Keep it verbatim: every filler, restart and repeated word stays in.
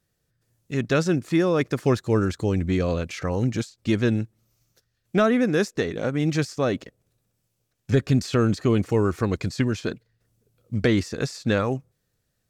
it doesn't feel like the fourth quarter is going to be all that strong, just given not even this data. I mean, just like the concerns going forward from a consumer basis. Now,